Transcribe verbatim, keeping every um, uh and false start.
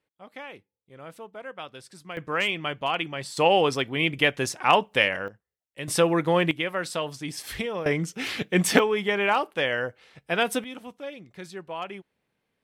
okay, you know, I feel better about this because my brain, my body, my soul is like, we need to get this out there. And so we're going to give ourselves these feelings until we get it out there. And that's a beautiful thing because your body